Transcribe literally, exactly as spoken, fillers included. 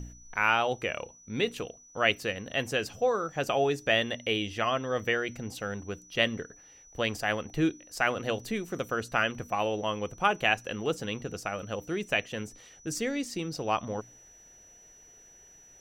I'll go. Mitchell writes in and says, horror has always been a genre very concerned with gender. Playing Silent, two, Silent Hill two for the first time to follow along with the podcast and listening to the Silent Hill three sections, the series seems a lot more